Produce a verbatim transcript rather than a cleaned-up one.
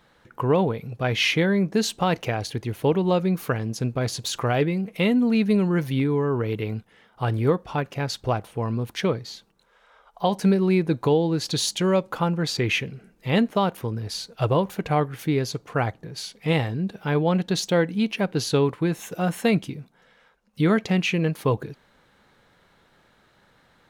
growing by sharing this podcast with your photo-loving friends and by subscribing and leaving a review or a rating on your podcast platform of choice. Ultimately, the goal is to stir up conversation and thoughtfulness about photography as a practice, and I wanted to start each episode with a thank you. Your attention and focus.